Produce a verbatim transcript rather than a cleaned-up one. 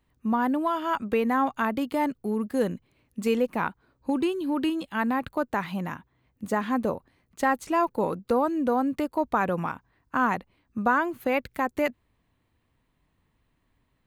ᱢᱟᱱᱣᱟᱼᱟᱜ ᱵᱮᱱᱟᱣ ᱟᱹᱰᱤᱜᱟᱱ ᱩᱨᱜᱟᱹᱱ ᱡᱮᱞᱮᱠᱟ ᱦᱩᱰᱤᱧ ᱦᱩᱰᱤᱧ ᱟᱱᱟᱴ ᱠᱚ ᱛᱟᱦᱮᱱᱟ, ᱡᱟᱦᱟᱸ ᱫᱚ ᱪᱟᱪᱟᱞᱟᱣ ᱠᱚ ᱫᱚᱱ ᱫᱚᱱ ᱛᱮ ᱠᱚ ᱯᱟᱨᱚᱢᱟ ᱟᱨ ᱵᱟᱝ ᱯᱷᱮᱰ ᱠᱟᱛᱮᱫ